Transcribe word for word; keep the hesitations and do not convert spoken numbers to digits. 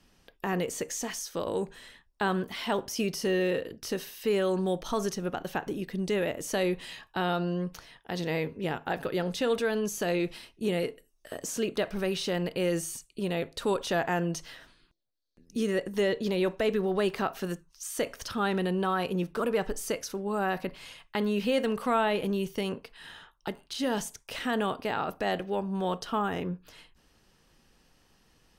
and it's successful, um, helps you to to feel more positive about the fact that you can do it. So um, I don't know, yeah, I've got young children, so, you know, sleep deprivation is, you know, torture, and you know, the you know your baby will wake up for the sixth time in a night, and you've got to be up at six for work, and and you hear them cry, and you think, I just cannot get out of bed one more time.